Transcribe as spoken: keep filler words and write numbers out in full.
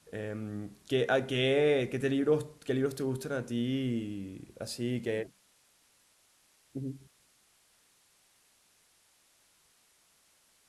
Em, ¿qué, a qué, qué te libros, qué libros te gustan a ti? Así que... Ujú.